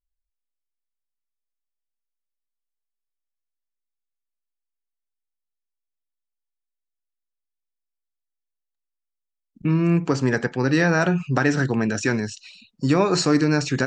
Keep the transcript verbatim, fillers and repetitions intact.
Mm, pues mira, te podría dar varias recomendaciones. Yo soy de una ciudad